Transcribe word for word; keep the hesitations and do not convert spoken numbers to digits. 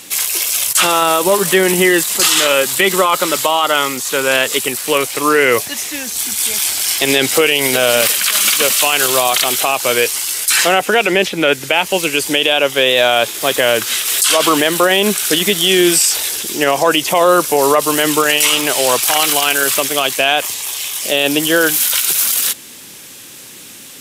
Uh, what we're doing here is putting a big rock on the bottom so that it can flow through. Let's do a scoop. And then putting the, the finer rock on top of it. Oh, and I forgot to mention the, the baffles are just made out of a uh, like a rubber membrane, but you could use, you know, a hardy tarp or rubber membrane or a pond liner or something like that, and then you're